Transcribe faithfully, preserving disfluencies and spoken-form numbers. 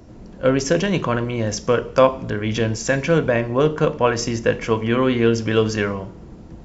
A resurgent economy has spurred talk the region's central bank will curb policies that drove euro yields below zero